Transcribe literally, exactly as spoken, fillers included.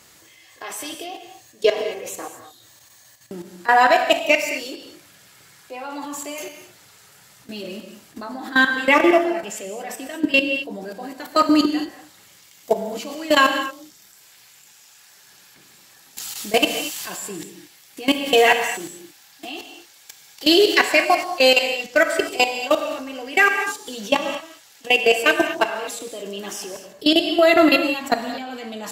Así que ya regresamos. A la vez que esté así, ¿qué vamos a hacer? Miren, vamos a mirarlo para que se dore así también, como que con esta formita, con mucho cuidado. ¿Ven? Así. Tiene que quedar así. ¿eh? Y hacemos el próximo, el otro también lo viramos y ya regresamos para ver su terminación. Y bueno, miren, hasta aquí ya la terminación.